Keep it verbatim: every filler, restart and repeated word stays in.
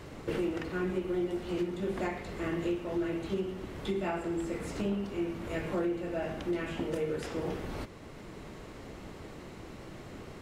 Between the time the agreement came into effect and April nineteenth, two thousand sixteen, in, according to the National Labor School.